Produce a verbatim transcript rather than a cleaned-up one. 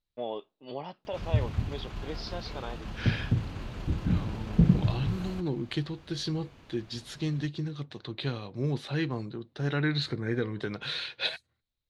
もう、もらったら最後、むしろプレッシャーしかないです。あんなものを受け取ってしまって実現できなかった時は、もう裁判で訴えられるしかないだろうみたいな。